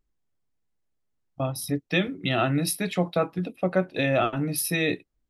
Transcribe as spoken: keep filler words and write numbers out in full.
Bahsettim. Ya annesi de çok tatlıydı fakat e, annesi